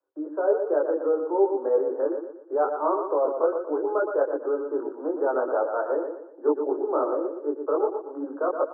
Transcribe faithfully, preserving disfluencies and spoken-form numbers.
ईसाई कैथेड्रल को Mary health या आमतौर पर कोहिमा कैथेड्रल के रूप में जाना जाता है, जो कोहिमा में एक प्रमुख मील का